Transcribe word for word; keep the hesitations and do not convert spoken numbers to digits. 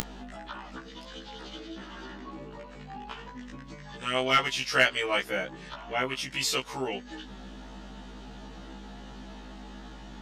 No, why would you trap me like that? Why would you be so cruel?